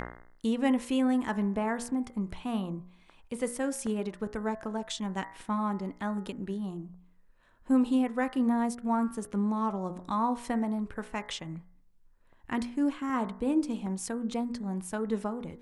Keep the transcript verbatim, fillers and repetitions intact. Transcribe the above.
Even a feeling of embarrassment and pain is associated with the recollection of that fond and elegant being, whom he had recognized once as the model of all feminine perfection, and who had been to him so gentle and so devoted.